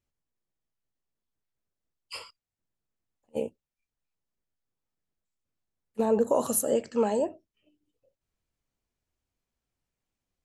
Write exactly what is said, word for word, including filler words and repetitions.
إيه، كان عندكم اخصائيه اجتماعيه؟